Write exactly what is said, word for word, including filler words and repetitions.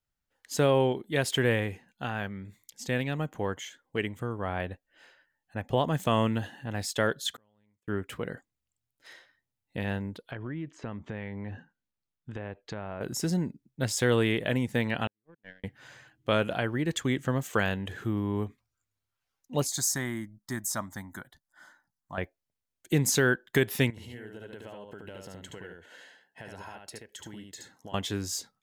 So yesterday, I'm standing on my porch waiting for a ride, and I pull out my phone and I start scrolling through Twitter. And I read something that uh, this isn't necessarily anything out of the ordinary, but I read a tweet from a friend who, let's just say, did something good. Like, insert good thing here that a developer does on Twitter, has a hot tip tweet, launches